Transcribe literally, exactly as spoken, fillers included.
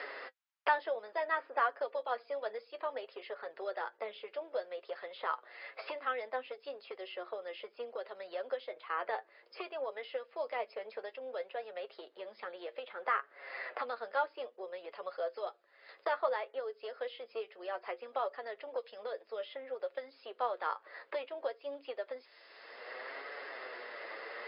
当时我们在纳斯达克播报新闻的西方媒体是很多的，但是中文媒体很少。新唐人当时进去的时候呢，是经过他们严格审查的，确定我们是覆盖全球的中文专业媒体，影响力也非常大。他们很高兴我们与他们合作。再后来又结合世界主要财经报刊的中国评论做深入的分析报道，对中国经济的分析